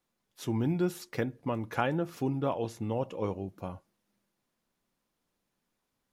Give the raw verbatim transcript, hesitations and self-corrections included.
Zumindest kennt man keine Funde aus Nordeuropa.